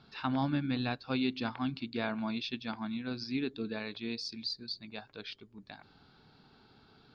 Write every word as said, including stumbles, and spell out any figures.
تمام ملت‌های جهان که گرمایش جهانی را زیر دو درجه سلسیوس نگه داشته بودند